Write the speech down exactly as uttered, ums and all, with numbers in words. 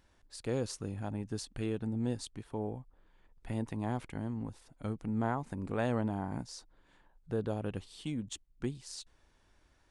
Scarcely had he disappeared in the mist before, panting after him with open mouth and glaring eyes, there darted a huge beast.